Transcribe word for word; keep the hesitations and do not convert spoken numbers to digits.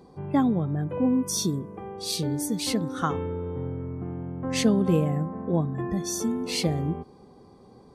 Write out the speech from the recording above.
让我们恭请十字圣号，收敛我们的心神。